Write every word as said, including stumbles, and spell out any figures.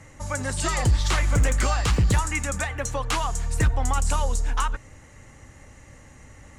From the soul, straight from the gut. Y'all need to back the fuck up. Step on my toes. I